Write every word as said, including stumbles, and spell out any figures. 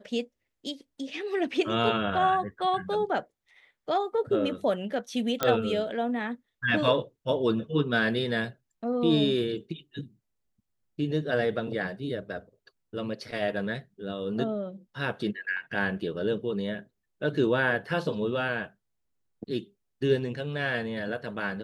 พิษ อี อีแค่มลพิษ อา นี่ก็ ก็ ในสก็ มัยกน็ แบบ ก็ ก็คเอือมีอ ผลกับชีวิตเออ เราเยอะแล้วนะ ใช่ คือ เพราะ เพราะอุ่นพูดมานี่นะ พี่ เออ พี่นึก พี่นึกอะไรบางอย่างที่จะแบบ เรามาแชร์กันไหม? เรานึกเออ ภาพจินตนาการเกี่ยวกับเรื่องพวกเนี้ย ก็คือว่า ถ้าสมมุติว่า อีกเดือนหนึ่งข้างหน้าเนี่ย รัฐบาล